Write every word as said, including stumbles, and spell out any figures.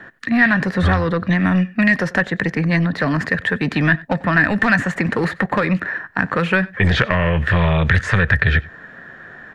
Ja na toto žalúdok nemám. Mne to stačí pri tých nehnuteľnostiach, čo vidíme. Úplne, úplne sa s týmto uspokojím. Akože. Ináč v predstave také, že